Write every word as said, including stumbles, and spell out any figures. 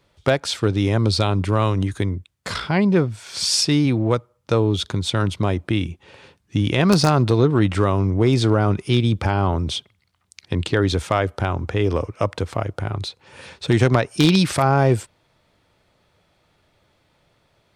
Specs for the Amazon drone, you can kind of see what those concerns might be. The Amazon delivery drone weighs around eighty pounds and carries a five pound payload, up to five pounds. So you're talking about eighty-five